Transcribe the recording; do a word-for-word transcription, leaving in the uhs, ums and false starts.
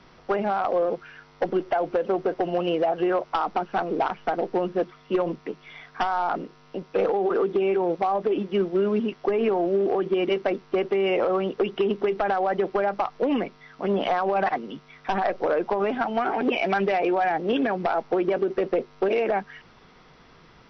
pues a o o puta pero pe comunidad rio a San Lázaro Concepción pe a o oyero va pe yuwi hikue o oyere paitepe o que hikue paraguayo fuera pa ume oñe a guarani a por el cobeja oñe mande ahí guarani me va apoya pe fuera